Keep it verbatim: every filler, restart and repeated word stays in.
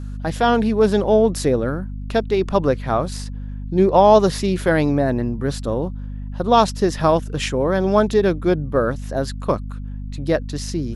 I found he was an old sailor, kept a public house, knew all the seafaring men in Bristol, had lost his health ashore and wanted a good berth as cook to get to sea.